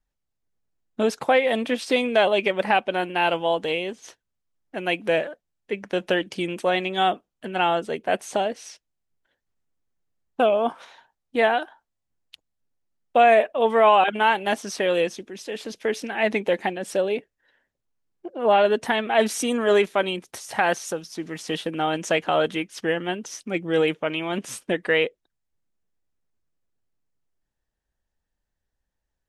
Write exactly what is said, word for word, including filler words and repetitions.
It was quite interesting that like it would happen on that of all days, and like the like the thirteens lining up, and then I was like, that's sus. So yeah, but overall, I'm not necessarily a superstitious person. I think they're kind of silly a lot of the time. I've seen really funny tests of superstition though in psychology experiments, like really funny ones. They're great.